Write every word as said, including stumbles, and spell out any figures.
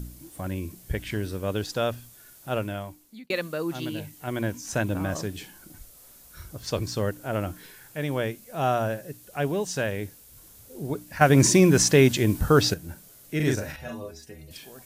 funny pictures of other stuff. I don't know. You get emoji. I'm gonna, I'm gonna send a oh. message of some sort. I don't know. Anyway, uh, I will say, w- having seen the stage in person, it is a hell of a stage.